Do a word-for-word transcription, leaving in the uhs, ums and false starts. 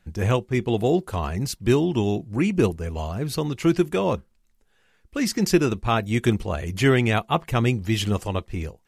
to help people of all kinds build or rebuild their lives on the truth of God. Please consider the part you can play during our upcoming Vision-a-thon appeal.